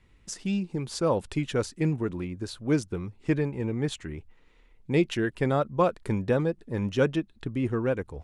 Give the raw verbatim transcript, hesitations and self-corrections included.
He himself teach us inwardly this wisdom hidden in a mystery, nature cannot but condemn it and judge it to be heretical.